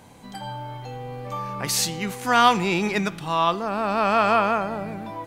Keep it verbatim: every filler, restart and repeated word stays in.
I see you frowning in the parlor.